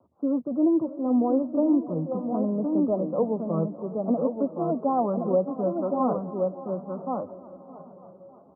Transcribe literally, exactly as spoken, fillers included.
She was beginning to feel more strangely concerning Mister Dennis Oglethorpe, and it was Priscilla Gower who had stirred her heart.